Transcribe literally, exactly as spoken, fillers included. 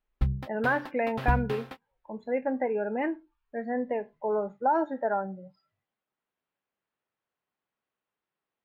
El mascle, en canvi, com s'ha dit anteriorment, presenta colors blaus i taronges.